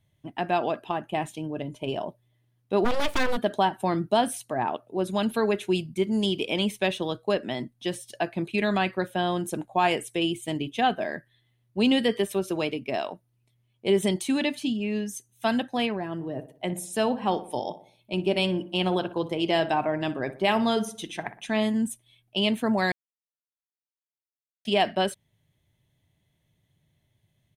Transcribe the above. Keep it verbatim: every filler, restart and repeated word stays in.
about what podcasting would entail. But when we found that the platform Buzzsprout was one for which we didn't need any special equipment, just a computer microphone, some quiet space, and each other, we knew that this was the way to go. It is intuitive to use, fun to play around with, and so helpful in getting analytical data about our number of downloads to track trends, and from where yet Buzz